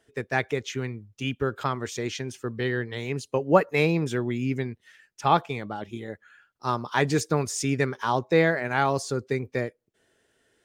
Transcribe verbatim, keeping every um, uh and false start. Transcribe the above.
that that gets you in deeper conversations for bigger names. But what names are we even talking about here? Um, I just don't see them out there. And I also think that